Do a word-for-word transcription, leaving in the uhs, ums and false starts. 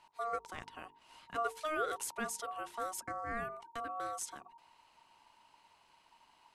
He looked at her, and the flurry expressed in her face alarmed and amazed him.